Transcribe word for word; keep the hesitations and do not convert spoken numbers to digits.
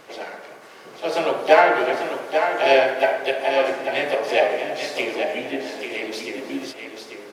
Als dan ook daardoor, als dan ook daardoor, uh, ja, ja, eigenlijk net al zei, hè, steroïden, steroïden, steroïden.